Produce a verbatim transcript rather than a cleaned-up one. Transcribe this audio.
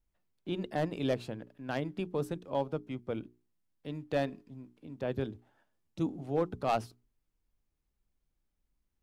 In an election, ninety percent of the people inten- entitled to vote cast